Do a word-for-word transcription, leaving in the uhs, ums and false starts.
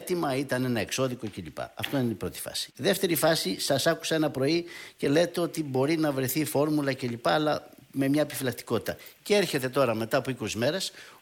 έτοιμα, ήταν ένα εξώδικο κλπ. Αυτό είναι η πρώτη φάση. Η δεύτερη φάση, σας άκουσα ένα πρωί και λέτε ότι μπορεί να βρεθεί φόρμουλα κλπ. Αλλά με μια επιφυλακτικότητα. Και έρχεται τώρα μετά από είκοσι μέρες